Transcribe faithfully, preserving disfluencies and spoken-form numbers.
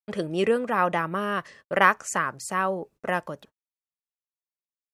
ถึงมีเรื่องราวดราม่ารักสามเศร้าปรากฏ